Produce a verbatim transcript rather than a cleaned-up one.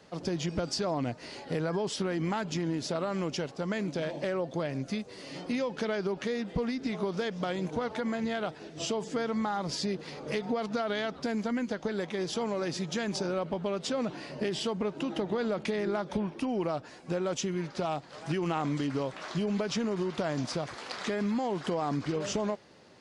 partecipazione e le vostre immagini saranno certamente eloquenti, io credo che il politico debba in qualche maniera soffermarsi e guardare attentamente a quelle che sono le esigenze della popolazione e soprattutto quella che è la cultura della civiltà di un ambito, di un bacino d'utenza che è molto ampio. Sono